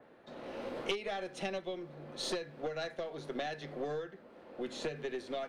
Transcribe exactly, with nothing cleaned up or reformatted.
Eight out of ten of them said what I thought was the magic word, which said that is not